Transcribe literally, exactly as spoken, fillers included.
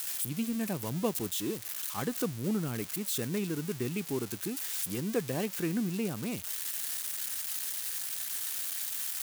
இது என்னடா வம்பா போச்சு? அடுத்த மூணு நாளைக்கு சென்னையில இருந்து டெல்லி போறதுக்கு எந்த டைரக்ட் ட்ரெயினும் இல்லையாமே.